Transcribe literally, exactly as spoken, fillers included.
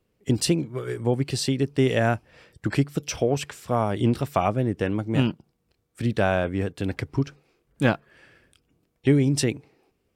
En ting, hvor vi kan se det, det er, du kan ikke få torsk fra indre farvand i Danmark mere, mm. fordi der er, vi har, den er kaput. Ja. Det er jo en ting.